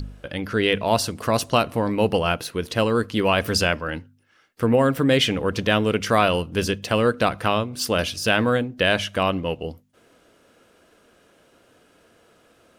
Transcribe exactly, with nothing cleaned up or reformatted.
and create awesome cross-platform mobile apps with Telerik U I for Xamarin. For more information or to download a trial, visit telerik.com slash Xamarin dash Gone Mobile.